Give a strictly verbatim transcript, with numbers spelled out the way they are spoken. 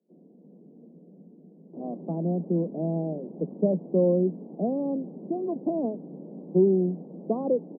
uh, financial uh, success stories, and single parents who started